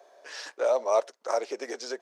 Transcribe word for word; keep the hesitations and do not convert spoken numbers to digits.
Ama artık harekete geçecek